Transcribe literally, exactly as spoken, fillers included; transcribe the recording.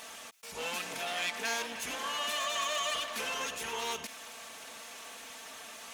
Một người khen Chúa, cứu Chúa.